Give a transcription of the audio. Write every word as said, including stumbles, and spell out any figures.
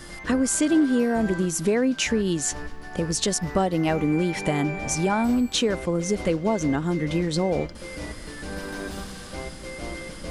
I was sitting here under these very trees. They was just budding out in leaf then, as young and cheerful as if they wasn't a hundred years old.